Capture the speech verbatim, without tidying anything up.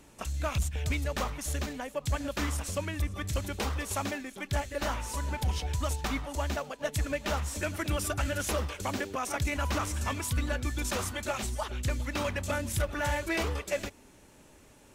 Of course, me no want to see me life up on the face. So me live it to the fullest and me live it like the last. With me push, plus people wonder what that's in my glass. Them for know so under the sun, from the past I can't have class. And me still I do this just because what? Them for know the bank supply me with every